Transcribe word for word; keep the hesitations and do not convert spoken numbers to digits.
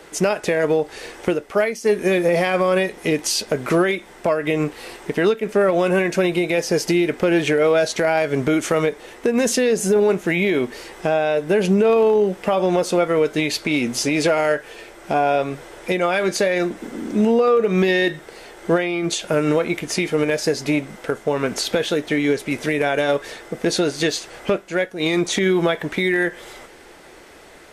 It's not terrible. For the price that they have on it, it's a great bargain. If you're looking for a one hundred twenty gig S S D to put as your O S drive and boot from it, then this is the one for you. Uh, there's no problem whatsoever with these speeds. These are, um, you know, I would say low to mid range on what you could see from an S S D performance, especially through U S B three point oh. If this was just hooked directly into my computer,